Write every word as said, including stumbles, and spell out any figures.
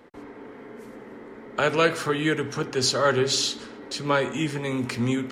I'd like for you to put this artist to my evening commute